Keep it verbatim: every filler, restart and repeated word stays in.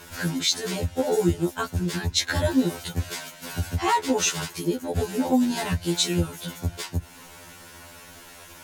kırmıştı ve o oyunu aklından çıkaramıyordu. Her boş vaktini bu oyunu oynayarak geçiriyordu.